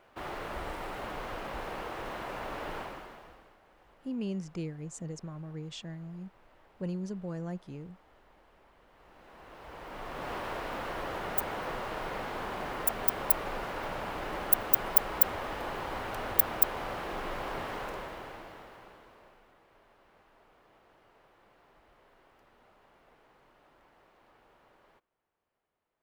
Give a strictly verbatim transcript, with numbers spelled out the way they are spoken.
He means dearie, said his mama reassuringly, when he was a boy like you.